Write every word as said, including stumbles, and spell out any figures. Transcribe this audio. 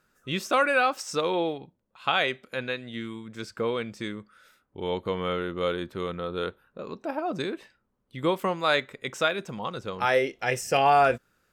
You started off so hype, and then you just go into, welcome everybody to another... What the hell, dude? You go from, like, excited to monotone. I, I saw